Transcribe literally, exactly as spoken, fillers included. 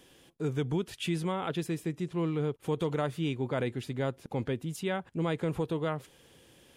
The Boot, cizma, acesta este titlul fotografiei cu care ai câștigat competiția, numai că în fotografie